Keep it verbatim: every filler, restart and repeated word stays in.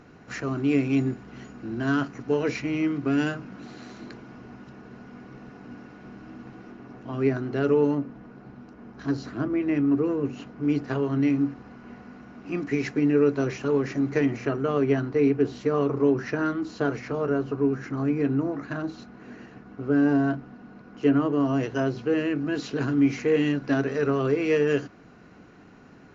شانی این نقل باشیم و آینده رو از همین امروز می توانیم این پیش بینی رو داشته باشیم که انشالله آینده بسیار روشن سرشار از روشنایی نور هست و جناب آقای غزوه مثل همیشه در ارائه